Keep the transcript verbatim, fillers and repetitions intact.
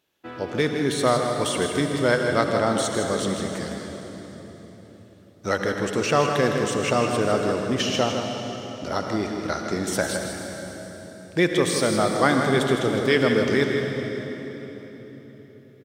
Obletnica posvetitve Lateranske bazilike. Drage poslušalke in poslušalci Radia Ognjišča, dragi bratje in sestre. Letos se na dvaintrideseto nedeljo med letom